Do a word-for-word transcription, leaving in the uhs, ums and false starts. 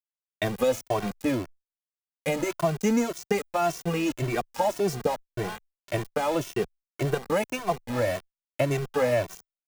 and verse forty-two. And they continued steadfastly in the apostles' doctrine and fellowship, in the breaking of bread, and in prayers.